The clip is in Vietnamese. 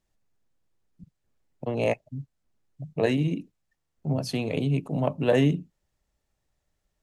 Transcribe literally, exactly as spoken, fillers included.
Tôi nghe hợp lý, nhưng mà suy nghĩ thì cũng hợp lý.